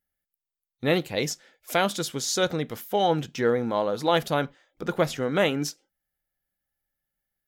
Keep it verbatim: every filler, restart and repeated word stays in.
In any case, Faustus was certainly performed during Marlowe's lifetime, but the question remains,